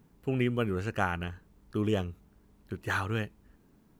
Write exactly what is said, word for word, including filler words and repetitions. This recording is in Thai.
พรุ่งนี้วันหยุดราชการนะดูเรียงหยุดยาวด้วย